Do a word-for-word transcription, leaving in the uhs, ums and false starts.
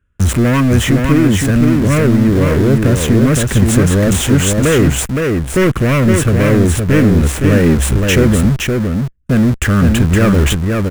As long as you please, and while you are with us, you must consider us your slaves. For clowns have always been the slaves of children, and turn to the others.